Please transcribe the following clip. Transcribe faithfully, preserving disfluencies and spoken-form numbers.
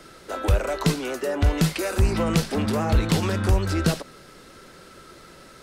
La guerra coi miei demoni che arrivano puntuali come conti da